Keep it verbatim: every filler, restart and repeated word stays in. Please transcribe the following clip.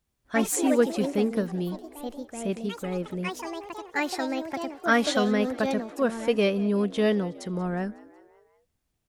I see what you think of me, said he gravely. I shall make but a poor figure in your journal tomorrow.